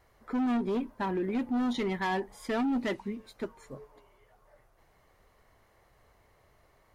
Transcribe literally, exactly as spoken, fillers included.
Commandé par le lieutenant-général Sir Montagu Stopford.